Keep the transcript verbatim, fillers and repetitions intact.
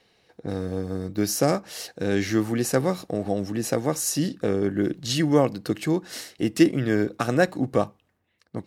euh, de ça, euh, je voulais savoir, on, on voulait savoir si euh, le G-World de Tokyo était une arnaque ou pas. Donc